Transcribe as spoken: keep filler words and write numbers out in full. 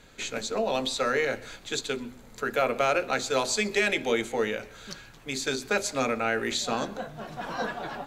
I said, oh, well, I'm sorry, I just um, forgot about it. And I said, I'll sing Danny Boy for you. And he says, that's not an Irish song.